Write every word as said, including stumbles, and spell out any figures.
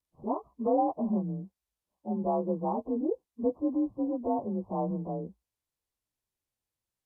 بڑا اہم ہے۔ انداز ذات ہی بچے کی صحت کا انحصار ہوتا ہے۔